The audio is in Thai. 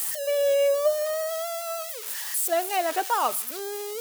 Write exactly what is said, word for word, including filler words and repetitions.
ดีมากแล้วไงแล้วก็ตอบอืม